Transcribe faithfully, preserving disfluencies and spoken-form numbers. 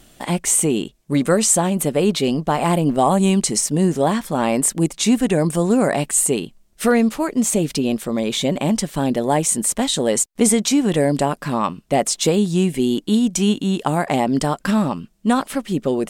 X C. Reverse signs of aging by adding volume to smooth laugh lines with Juvederm Volure X C. For important safety information and to find a licensed specialist, visit Juvederm dot com. That's J U V E D E R M dot com. Not for people with